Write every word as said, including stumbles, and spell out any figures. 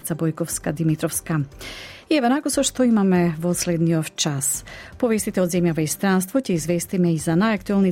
Bojkovska Dimitrovska. I evo, nakon što imame v odsljednjov čas. Povestite od zemljave i stranstvo, te izvestime i za najaktualni